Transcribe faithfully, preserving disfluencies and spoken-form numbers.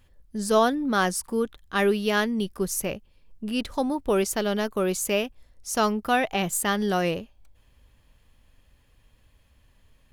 জন মাজকুট আৰু ইয়ান নিকুছে, গীতসমূহ পৰিচালনা কৰিছে শংকৰ এহছান লয়ে।